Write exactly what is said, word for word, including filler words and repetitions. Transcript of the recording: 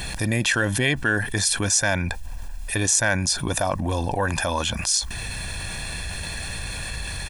The nature of vapor is to ascend. It ascends without will or intelligence.